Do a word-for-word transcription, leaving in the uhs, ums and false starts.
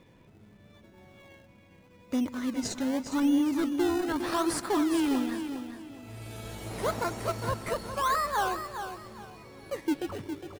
Then I bestow upon you the boon of House Cornelia. Come on, come on, come on!